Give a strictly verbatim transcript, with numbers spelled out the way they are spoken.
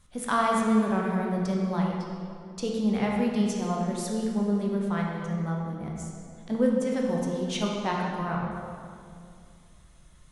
His eyes lingered on her in the dim light, taking in every detail of her sweet womanly refinement and loveliness, and with difficulty he choked back a groan.